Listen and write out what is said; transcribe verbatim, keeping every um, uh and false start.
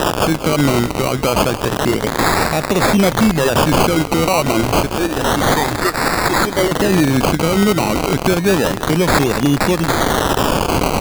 Totalmente, adesso perché approssimativo la scelta Roman, se vedi assistente, e se dalla tele non si danno mai, e perderei, te lo fermi, fuori.